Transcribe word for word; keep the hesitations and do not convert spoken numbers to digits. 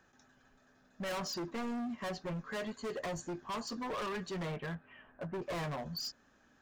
Maelsuthain has been credited as the possible originator of the Annals.